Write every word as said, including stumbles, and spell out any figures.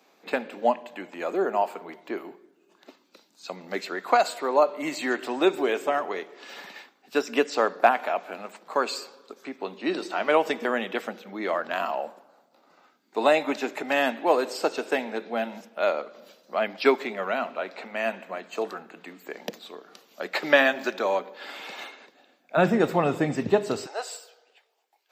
We tend to want to do the other, and often we do. Someone makes a request, we're a lot easier to live with, aren't we? It just gets our back up, and of course, the people in Jesus' time, I don't think they're any different than we are now. The language of command, well, it's such a thing that when uh, I'm joking around, I command my children to do things, or I command the dog. And I think that's one of the things that gets us in this